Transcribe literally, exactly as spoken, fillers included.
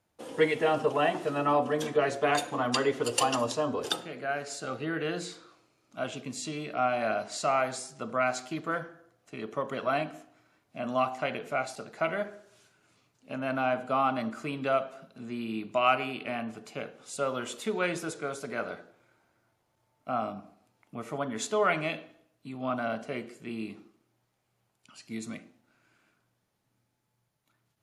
Bring it down to length, and then I'll bring you guys back when I'm ready for the final assembly. Okay guys, so here it is. As you can see, I uh, sized the brass keeper to the appropriate length and Loctite it fast to the cutter. And then I've gone and cleaned up the body and the tip. So there's two ways this goes together. Um, where for when you're storing it, you want to take the, excuse me,